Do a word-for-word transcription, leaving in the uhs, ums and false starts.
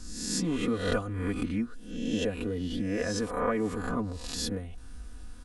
"See what you have done, wicked youth," ejaculated he, as if quite overcome with dismay.